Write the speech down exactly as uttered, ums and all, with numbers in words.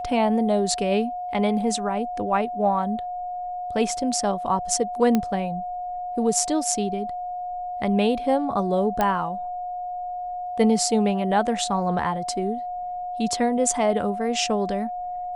hand the nosegay, and in his right the white wand, placed himself opposite Gwynplaine, who was still seated, and made him a low bow. Then, assuming another solemn attitude, he turned his head over his shoulder